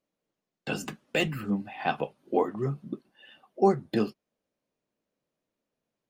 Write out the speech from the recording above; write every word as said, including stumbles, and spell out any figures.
Does the bedroom have a wardrobe or built